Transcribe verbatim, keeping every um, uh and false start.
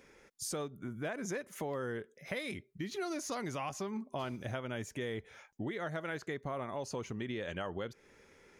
So that is it for, hey, did you know this song is awesome on Have a Nice Gay? We are Have a Nice Gay Pod on all social media and our website.